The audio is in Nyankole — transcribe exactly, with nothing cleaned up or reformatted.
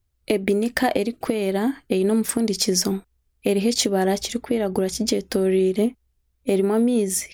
Ebinika erikwera eine omufundikizo eriho ekibara kirikwiragura kigyetoreire erimu amaizi